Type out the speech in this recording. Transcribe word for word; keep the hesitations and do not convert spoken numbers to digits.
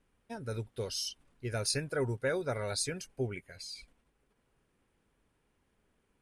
de Doctors i del Centre Europeu de Relacions Públiques.